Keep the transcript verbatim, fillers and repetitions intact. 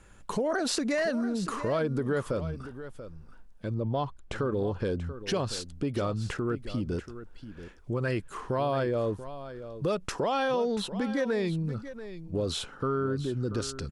Chorus again, Chorus cried, again the griffin. cried the griffin. And the Mock Turtle had turtle just had begun, just to, repeat begun to repeat it when a cry, when a of, cry of, The trial's, the trial's beginning, beginning was heard was in the distance.